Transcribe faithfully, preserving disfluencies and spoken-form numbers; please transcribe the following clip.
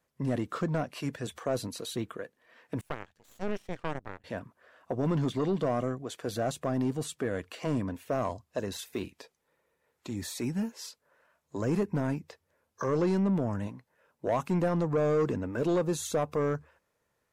and yet he could not keep his presence a secret. In fact, as soon as she heard about him, a woman whose little daughter was possessed by an evil spirit came and fell at his feet. Do you see this? Late at night, early in the morning, walking down the road in the middle of his supper,